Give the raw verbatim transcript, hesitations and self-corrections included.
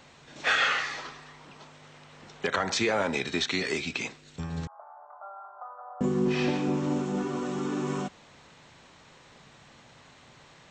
Jeg garanterer, Annette, det sker ikke igen.